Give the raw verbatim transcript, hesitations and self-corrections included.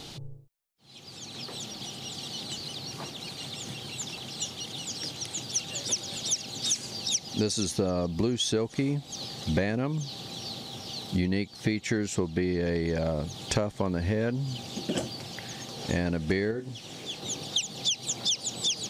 This is the Blue Silky Bantam. Unique features will be a uh, tuft on the head and a beard.